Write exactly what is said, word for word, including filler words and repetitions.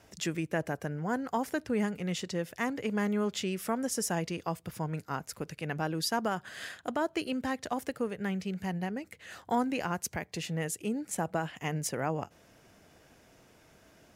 Juvita Tatanwan of the Tuyang Initiative and Emmanuel Chi from the Society of Performing Arts Kota Kinabalu Sabah about the impact of the COVID nineteen pandemic on the arts practitioners in Sabah and Sarawak.